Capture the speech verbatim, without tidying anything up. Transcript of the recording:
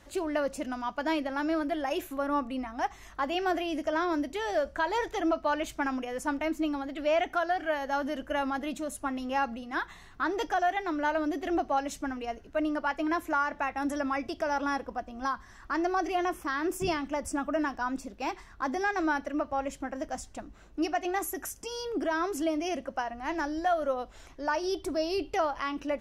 உள்ளே வச்சிடணும், அப்போ தான் இதெல்லாமே வந்து லைஃப் வரும் அப்படின்னாங்க. அதே மாதிரி இதுக்கெல்லாம் வந்துட்டு கலர் திரும்ப பாலிஷ் பண்ண முடியாது. சம்டைம்ஸ் நீங்கள் வந்துட்டு வேறு கலர் ஏதாவது இருக்கிற மாதிரி சூஸ் பண்ணீங்க அப்படின்னா அந்த கலரை நம்மளால் வந்து திரும்ப பாலிஷ் பண்ண முடியாது. இப்போ நீங்கள் பார்த்தீங்கன்னா ஃப்ளார் பேட்டர்ன்ஸ் இல்லை மல்டி கலர்லாம் இருக்குது பார்த்தீங்களா, அந்த மாதிரியான ஃபேன்சி ஆங்க்லெட்ஸ்லாம் கூட நான் காமிச்சிருக்கேன். அதெல்லாம் நம்ம திரும்ப பாலிஷ் பண்ணுறது கஷ்டம். இங்கே பார்த்தீங்கன்னா சிக்ஸ்டீன் கிராம்ஸ்லேருந்தே இருக்குது பாருங்கள், நல்ல ஒரு லைட் வெயிட் ஆங்க்லெட்